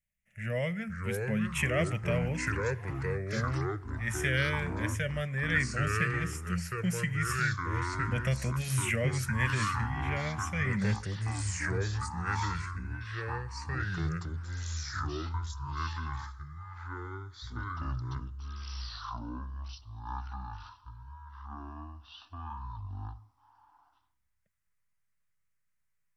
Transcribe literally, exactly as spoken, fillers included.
joga, depois pode tirar, botar outro. Então, esse é, essa é a maneira aí. Bom seria se tu conseguisse botar todos os jogos nele e já sair, né? Todos os jogos nele e já sair, né? Todos os jogos nele e já sair, né?